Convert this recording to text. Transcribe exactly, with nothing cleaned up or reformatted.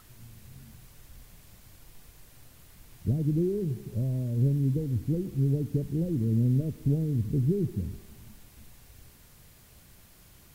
Like it is uh, when you go to sleep and you wake up later, and then that's one of the positions.